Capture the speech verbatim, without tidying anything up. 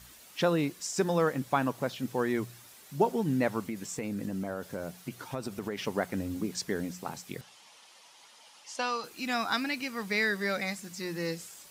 Shelley, similar and final question for you. What will never be the same in America because of the racial reckoning we experienced last year? So, you know, I'm going to give a very real answer to this.